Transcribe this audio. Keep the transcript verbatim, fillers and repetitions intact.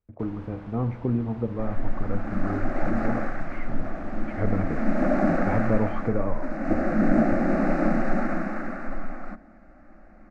كل مثلا انما مش كل يوم افضل بقى افكر ارسم لون مش عارف ايه، لا مش مش بحب انا كده. بحب اروح كده اه